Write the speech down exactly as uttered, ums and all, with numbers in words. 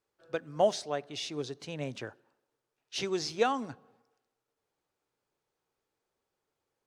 but most likely she was a teenager. She was young.